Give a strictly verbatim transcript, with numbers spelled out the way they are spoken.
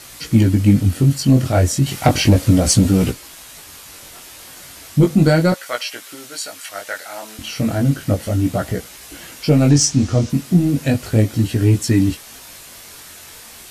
Spielbeginn um fünfzehn Uhr dreißig abschleppen lassen würde. Mückenberger quatschte Kürbis am Freitagabend schon einen Knopf an die Backe. Journalisten konnten unerträglich redselig